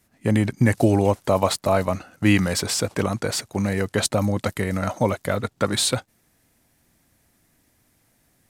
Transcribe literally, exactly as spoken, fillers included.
ja ne kuuluu ottaa vasta aivan viimeisessä tilanteessa, kun ei oikeastaan muita keinoja ole käytettävissä.